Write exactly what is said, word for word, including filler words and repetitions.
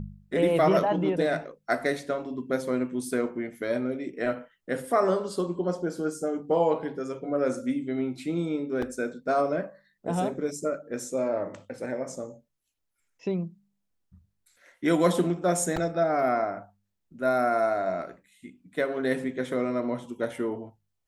Ele É fala, quando verdadeiro, tem né? a, a questão do, do pessoal indo para o céu, para o inferno, ele é, é falando sobre como as pessoas são hipócritas, ou como elas vivem mentindo, etc e tal, né? É Aham, sempre essa, essa, essa relação. sim. E eu gosto muito da cena da, da que, que a mulher fica chorando a morte do cachorro.